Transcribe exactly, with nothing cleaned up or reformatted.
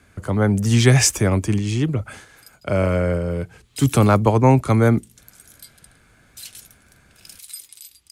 quand même digeste et intelligible, euh, tout en abordant quand même